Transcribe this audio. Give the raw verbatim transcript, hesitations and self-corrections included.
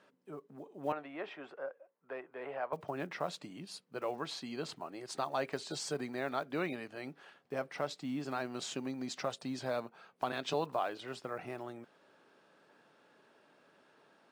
one of the issues, uh, they, they have appointed trustees that oversee this money. It's not like it's just sitting there not doing anything. They have trustees, and I'm assuming these trustees have financial advisors that are handling